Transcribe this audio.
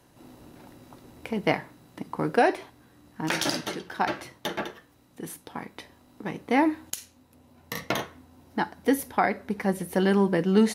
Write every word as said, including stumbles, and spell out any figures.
Okay, there. I think we're good. I'm going to cut this part right there. Now, this part, because it's a little bit loose,